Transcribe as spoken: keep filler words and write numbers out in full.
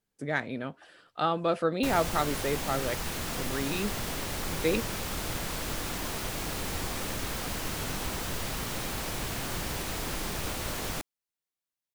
the guy, you know. Um, but for me, I would probably say probably like three dates.